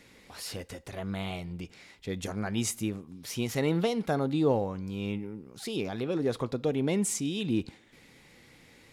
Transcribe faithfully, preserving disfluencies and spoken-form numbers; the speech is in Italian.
Siete tremendi, cioè giornalisti si, se ne inventano di ogni, sì, a livello di ascoltatori mensili